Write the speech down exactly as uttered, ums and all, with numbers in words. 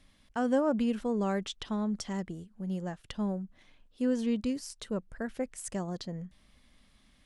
Although a beautiful large Tom Tabby when he left home, he was reduced to a perfect skeleton.